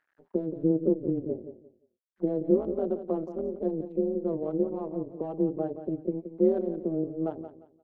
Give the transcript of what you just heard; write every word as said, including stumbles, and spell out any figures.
is due to breathing. We are given that a person can change the volume of his body by keeping air into his lungs.